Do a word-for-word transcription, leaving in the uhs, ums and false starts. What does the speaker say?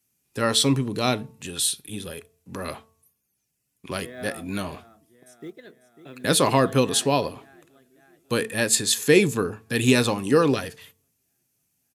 There are some people God just he's like, bruh, like yeah, that. No, yeah. Speaking of, of that's a hard pill to swallow. But that's his favor that he has on your life.